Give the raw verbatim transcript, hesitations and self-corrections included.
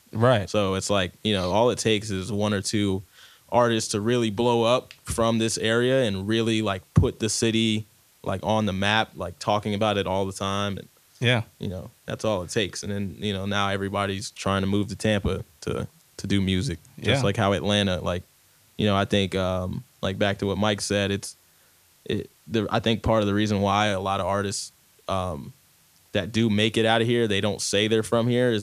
Right. So it's like, you know, all it takes is one or two artists to really blow up from this area and really like put the city like on the map, like talking about it all the time. And, yeah. You know, that's all it takes. And then, you know, now everybody's trying to move to Tampa to, to do music. Just yeah. like how Atlanta, like, you know, I think um, like back to what Mike said, it's, it, the, I think part of the reason why a lot of artists um, that do make it out of here, they don't say they're from here is